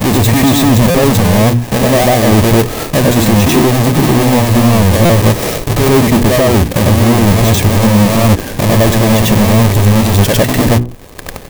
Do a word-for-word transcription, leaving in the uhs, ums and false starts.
There's a few seasons later now, and like that I would I was just in children, I think it was one of the ones, the good people value, and I'm really impressed with them, and I like to go much in the world, because they're just technical.